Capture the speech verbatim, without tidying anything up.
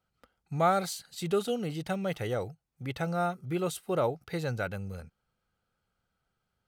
March जिद'जौ नैजिथाम मायथाइयाव, बिथाङा बिल'चपुराव फेजेनजादोंमोन।